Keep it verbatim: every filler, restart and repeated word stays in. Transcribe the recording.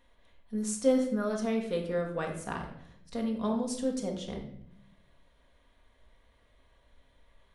and the stiff military figure of Whiteside, standing almost to attention.